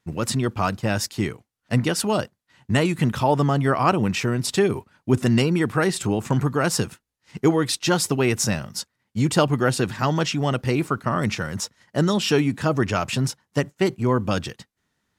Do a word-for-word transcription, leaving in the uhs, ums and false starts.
what's in your podcast queue. And guess what? Now you can call them on your auto insurance too with the Name Your Price tool from Progressive. It works just the way it sounds. You tell Progressive how much you want to pay for car insurance, and they'll show you coverage options that fit your budget.